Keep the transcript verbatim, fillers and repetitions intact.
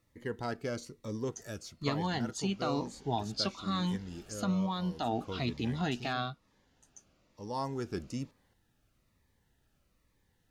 Care podcast, a look at surprise 有冇人知道黃竹坑深灣道係點去㗎？ Along with a deep